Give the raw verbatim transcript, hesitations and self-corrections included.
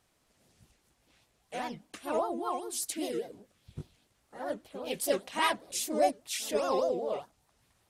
And powers too. It's a cap trick show.